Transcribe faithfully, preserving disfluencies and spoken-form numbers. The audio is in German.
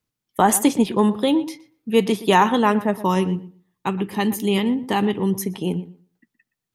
Was dich nicht umbringt, wird dich jahrelang verfolgen, aber du kannst lernen, damit umzugehen.